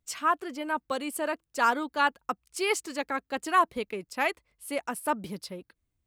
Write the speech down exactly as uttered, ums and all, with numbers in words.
छात्र जेना परिसरक चारूकात अपचेष्ट जकाँ कचरा फेकैत छथि से असभ्य छैक ।